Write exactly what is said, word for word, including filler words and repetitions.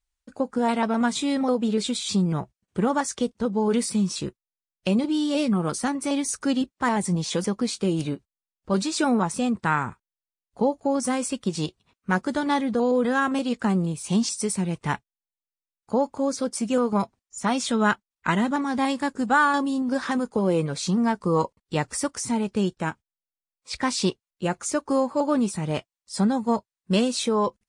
国アラバマ州モービル出身のプロバスケットボール選手。エヌビーエー のロサンゼルスクリッパーズに所属している。ポジションはセンター。高校在籍時、マクドナルドオールアメリカンに選出された。高校卒業後、最初はアラバマ大学バーミングハム校への進学を約束されていた。しかし、約束を反故にされ、その後、名将、